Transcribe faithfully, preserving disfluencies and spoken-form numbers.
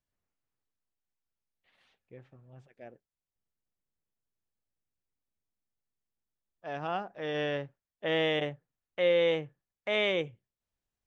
¿Qué forma de sacar? Ajá, eh, eh, eh, eh.